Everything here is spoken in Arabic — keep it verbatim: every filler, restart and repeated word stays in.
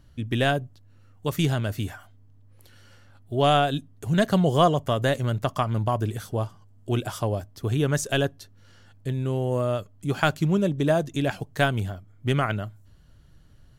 البلاد وفيها ما فيها. وهناك مغالطة دائما تقع من بعض الإخوة والأخوات، وهي مسألة أنه يحاكمون البلاد إلى حكامها، بمعنى